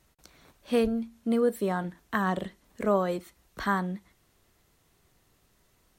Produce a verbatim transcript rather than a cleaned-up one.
Hyn newyddion ar roedd pan